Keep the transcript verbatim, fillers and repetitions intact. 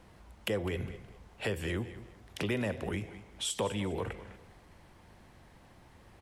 Gewyn, heddiw, Glyn Ebwy, Storiwr.